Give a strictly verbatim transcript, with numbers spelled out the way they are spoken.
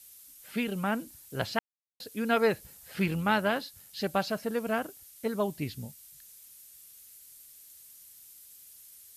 firman las actas y una vez firmadas se pasa a celebrar el bautismo.